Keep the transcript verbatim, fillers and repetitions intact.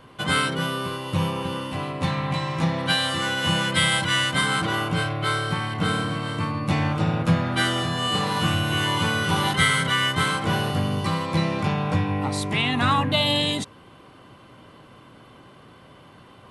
I spent all day